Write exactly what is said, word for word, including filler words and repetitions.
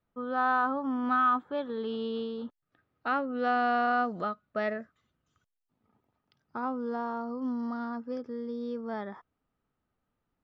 Allahumma firli. Allahu Akbar. Allahumma firli warhamni.